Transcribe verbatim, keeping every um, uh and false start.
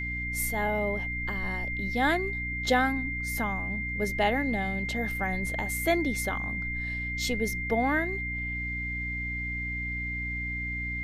So, uh, Yun Jung Song was better known to her friends as Cindy Song. She was born